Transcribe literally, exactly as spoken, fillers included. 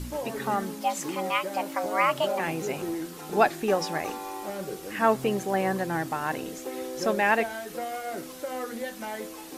become disconnected from recognizing what feels right, how things land in our bodies. Somatic